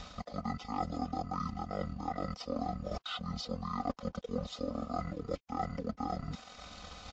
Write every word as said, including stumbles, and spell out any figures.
Får utredaren lämna in en anmälan för en match och informera protokollföraren om att den och den